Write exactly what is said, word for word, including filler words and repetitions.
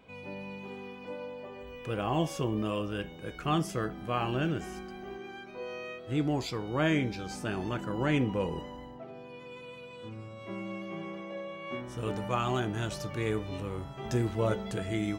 But I also know that a concert violinist, he wants to arrange a sound like a rainbow. So the violin has to be able to do what he